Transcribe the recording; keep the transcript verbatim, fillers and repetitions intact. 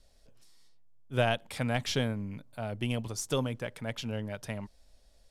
that connection, uh, being able to still make that connection during that time,